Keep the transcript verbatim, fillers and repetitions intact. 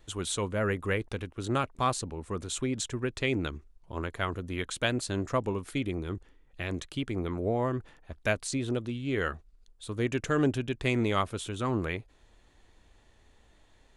was so very great that it was not possible for the Swedes to retain them, on account of the expense and trouble of feeding them, and keeping them warm at that season of the year. So they determined to detain the officers only,